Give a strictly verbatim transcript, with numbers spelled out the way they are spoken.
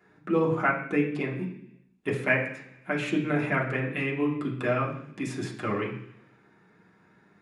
blow had taken effect, I should not have been able to tell this story.